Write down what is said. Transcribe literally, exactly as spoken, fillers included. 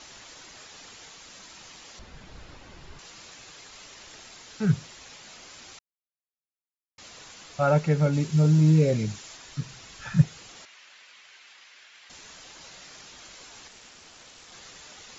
Hmm, para que no, li- no lideren.